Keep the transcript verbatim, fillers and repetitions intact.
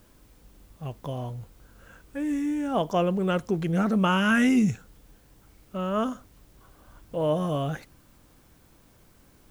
ออกกองเอ้ยออกกองแล้วมึงนัดกูกินข้าวทำไมอ๋อโอ้ย